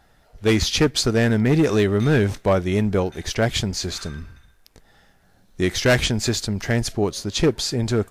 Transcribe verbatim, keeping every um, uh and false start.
These chips are then immediately removed by the inbuilt extraction system. The extraction system transports the chips into a